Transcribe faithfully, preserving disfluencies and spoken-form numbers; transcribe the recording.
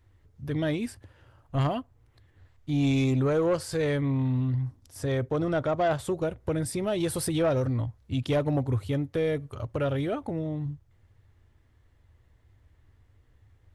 de maíz. Ajá. Y luego se, mm, se pone una capa de azúcar por encima y eso se lleva al horno. Y queda como crujiente por arriba, como...